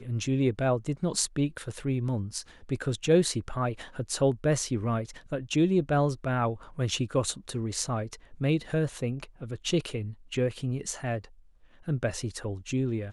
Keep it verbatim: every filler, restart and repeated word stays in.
and Julia Bell did not speak for three months because Josie Pye had told Bessie Wright that Julia Bell's bow when she got up to recite made her think of a chicken jerking its head, and Bessie told Julia.